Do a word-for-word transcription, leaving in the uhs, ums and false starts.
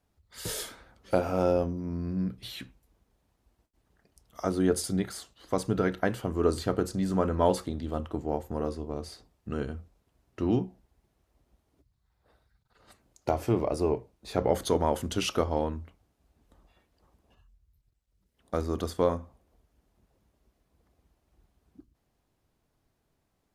Ähm, ich, also jetzt nichts, was mir direkt einfallen würde. Also ich habe jetzt nie so meine Maus gegen die Wand geworfen oder sowas. Nö. Du? Dafür, also ich habe oft so mal auf den Tisch gehauen. Also das war,